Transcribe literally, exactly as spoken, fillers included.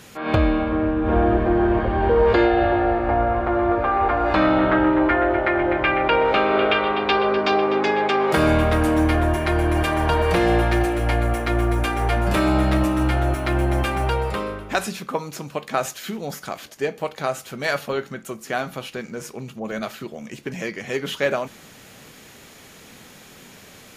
Herzlich willkommen zum Podcast Führungskraft, der Podcast für mehr Erfolg mit sozialem Verständnis und moderner Führung. Ich bin Helge, Helge Schräder und